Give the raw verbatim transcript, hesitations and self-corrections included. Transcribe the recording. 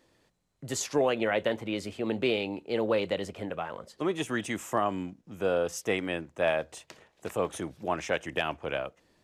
destroying your identity as a human being in a way that is akin to violence. Let me just read you from the statement that the folks who want to shut you down put out.